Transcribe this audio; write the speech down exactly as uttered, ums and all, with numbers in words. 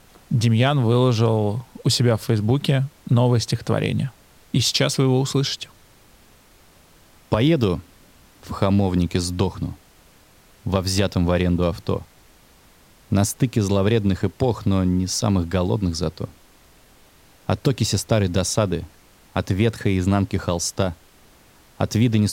Демьян выложил у себя в Фейсбуке новое стихотворение. И сейчас вы его услышите. Поеду, в Хамовнике сдохну, во взятом в аренду авто. На стыке зловредных эпох, но не самых голодных зато. От окиси старой досады, от ветхой изнанки холста, от вида не